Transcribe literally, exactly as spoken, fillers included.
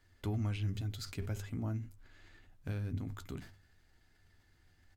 Moi, j'aime bien tout ce qui est patrimoine. Euh, donc,